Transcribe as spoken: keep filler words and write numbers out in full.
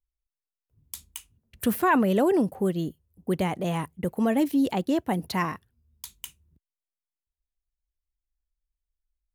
Tufa mai launin kore guda ɗaya da kuma rabi a gefenta.